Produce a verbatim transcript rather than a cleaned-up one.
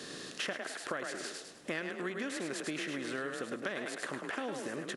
checks prices, and reducing the specie reserves of the banks compels them to